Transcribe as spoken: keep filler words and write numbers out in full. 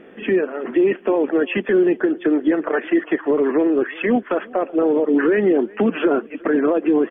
Действовал значительный контингент российских вооруженных сил со штатным вооружением. Тут же производилась